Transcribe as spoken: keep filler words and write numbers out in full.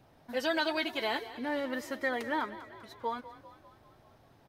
Is there another way to get in? No, you have to sit there like them. Just pull in.